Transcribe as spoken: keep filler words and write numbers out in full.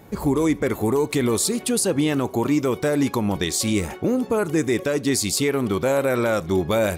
Juró y perjuró que los hechos habían ocurrido tal y como decía. Un par de detalles hicieron dudar a la Duval.